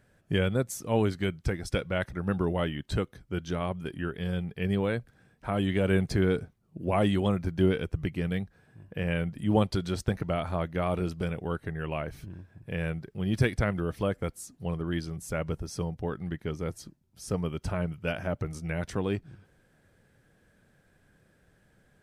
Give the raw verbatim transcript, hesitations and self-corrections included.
Yeah, and that's always good to take a step back and remember why you took the job that you're in anyway, how you got into it, why you wanted to do it at the beginning. And you want to just think about how God has been at work in your life. Mm-hmm. And when you take time to reflect, that's one of the reasons Sabbath is so important, because that's some of the time that that happens naturally. Mm-hmm.